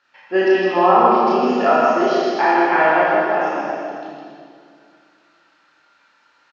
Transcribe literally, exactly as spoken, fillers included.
wird ihm morgen die Dienstaufsicht einen Eilrer verpassen.